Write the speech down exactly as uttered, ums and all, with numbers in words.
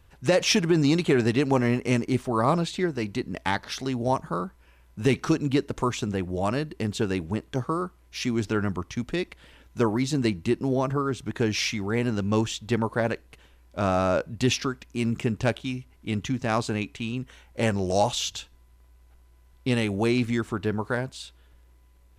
That should have been the indicator they didn't want her. And if we're honest here, they didn't actually want her. They couldn't get the person they wanted, and so they went to her. She was their number two pick. The reason they didn't want her is because she ran in the most Democratic uh, district in Kentucky in two thousand eighteen and lost in a wave year for Democrats.